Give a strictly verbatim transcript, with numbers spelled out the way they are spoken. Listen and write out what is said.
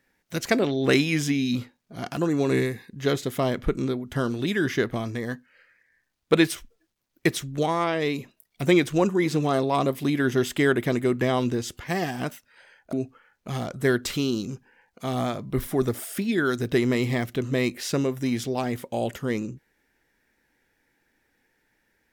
That's kind of lazy. I don't even want to justify it putting the term leadership on there, but it's it's why I think it's one reason why a lot of leaders are scared to kind of go down this path, uh, their team, uh, before the fear that they may have to make some of these life-altering.